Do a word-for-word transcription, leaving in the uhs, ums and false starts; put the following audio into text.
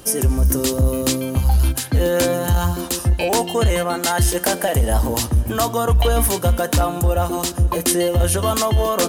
siri muto okureba nashika kariraho nogora kwevuga katamburaho etse bajoba noboro